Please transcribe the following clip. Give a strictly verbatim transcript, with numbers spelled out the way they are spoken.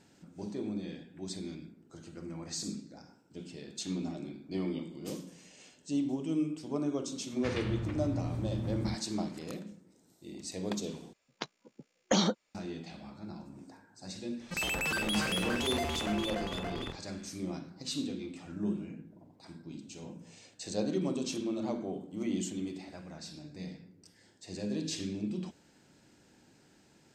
뭐 때문에 모세는 그렇게 명령을 했습니까? 이렇게 질문하는 내용이었고요. 이제 이 모든 두 번에 걸친 질문과 대답이 끝난 다음에 맨 마지막에 이 세 번째로 사이의 대화가 나옵니다. 사실은 이 세 번째 질문과 대답이 가장 중요한 핵심적인 결론을 담고 있죠. 제자들이 먼저 질문을 하고 이후에 예수님이 대답을 하시는데 제자들의 질문도